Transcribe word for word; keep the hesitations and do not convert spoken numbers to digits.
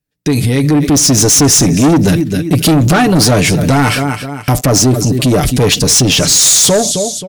tem regra e precisa ser seguida, e quem vai nos ajudar a fazer com que a festa seja só